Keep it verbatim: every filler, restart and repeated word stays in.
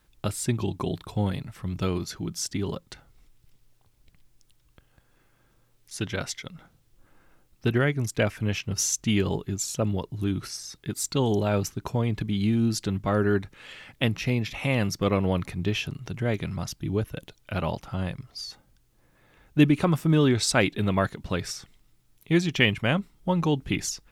a single gold coin from those who would steal it. Suggestion. The dragon's definition of steal is somewhat loose. It still allows the coin to be used and bartered and changed hands, but on one condition: the dragon must be with it at all times. They become a familiar sight in the marketplace. Here's your change, ma'am. One gold piece.